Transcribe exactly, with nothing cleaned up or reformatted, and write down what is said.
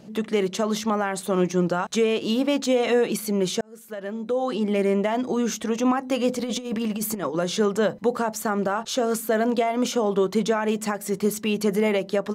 Yürüttükleri çalışmalar sonucunda C İ ve C Ö isimli şahısların Doğu illerinden uyuşturucu madde getireceği bilgisine ulaşıldı. Bu kapsamda şahısların gelmiş olduğu ticari taksi tespit edilerek yapılan